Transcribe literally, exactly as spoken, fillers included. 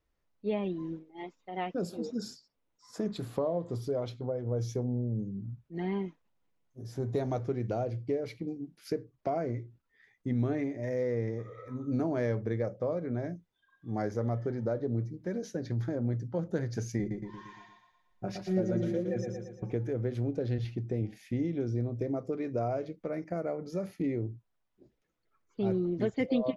E aí, né? Será É, se que, você sente falta, você acha que vai, vai ser um. né? Você tem a maturidade, porque acho que ser pai e mãe é, não é obrigatório, né? Mas a maturidade é muito interessante, é muito importante, assim. Acho que faz a diferença, porque eu vejo muita gente que tem filhos e não tem maturidade para encarar o desafio. A- Sim, você tem que